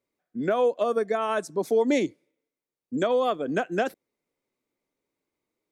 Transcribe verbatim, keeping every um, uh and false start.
No other gods before me. No other. No, nothing.